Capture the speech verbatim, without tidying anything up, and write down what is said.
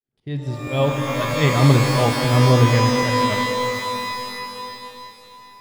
kids as well. But hey, I'm an adult and I'm only going to